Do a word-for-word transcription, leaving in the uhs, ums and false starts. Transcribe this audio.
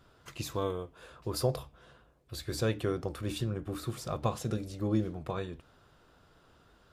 qu'il soit euh, au centre. Parce que c'est vrai que dans tous les films, les Poufsouffles, à part Cédric Diggory, mais bon, pareil,